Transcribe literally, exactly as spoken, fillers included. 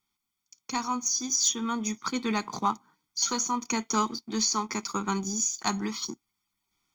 quarante-six chemin du Pré de la Croix, soixante-quatorze, deux cent quatre-vingt-dix à Bluffy